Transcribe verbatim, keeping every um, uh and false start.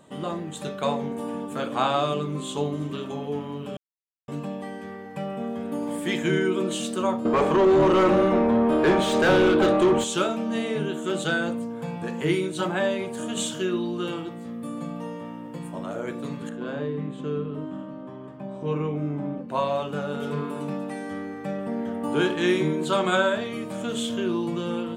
langs de kant, verhalen zonder woorden. Figuren strak bevroren, in sterke toetsen neergezet, de eenzaamheid geschilderd, vanuit een grijzig groen palet. De eenzaamheid geschilderd,